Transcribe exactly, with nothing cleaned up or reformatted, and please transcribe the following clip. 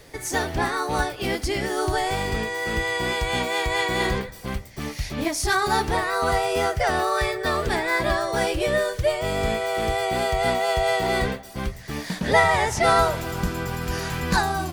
It's about what you're doing. It's all about where you're going, no matter where you've been. Let's go.